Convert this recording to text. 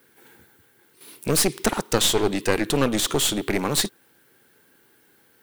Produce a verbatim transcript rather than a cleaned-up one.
Non si tratta solo di te, ritorno al discorso di prima, non si